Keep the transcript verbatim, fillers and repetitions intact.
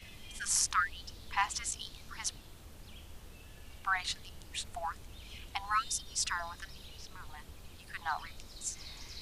He's startled past his heat for his inspiration leaps forth and rose in his turn with a movement he could not read.